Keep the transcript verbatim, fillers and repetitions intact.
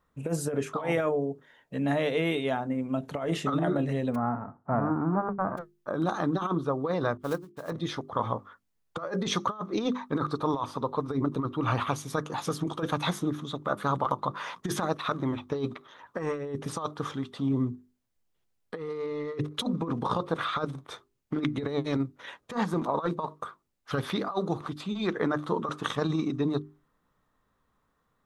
بذر شوية، وإن هي إيه يعني ما تراعيش النعمة اللي هي اللي معاها فعلا. لا لا، النعم زوالة فلازم تأدي شكرها. تأدي شكرها بإيه؟ إنك تطلع صدقات زي ما أنت ما تقول، هيحسسك إحساس مختلف، هتحس إن فلوسك بقى فيها بركة. تساعد حد محتاج، آه، تساعد طفل يتيم، آه، تجبر بخاطر حد من الجيران، تعزم قرايبك. ففي أوجه كتير إنك تقدر تخلي الدنيا